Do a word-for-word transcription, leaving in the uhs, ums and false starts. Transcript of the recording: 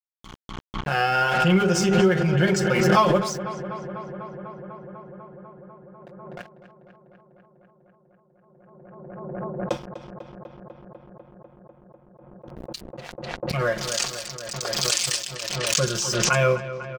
Uh, can you move the C P U away from the drinks, please? Oh, whoops. Alright, alright, alright, alright, alright, alright, alright. What is this? I O.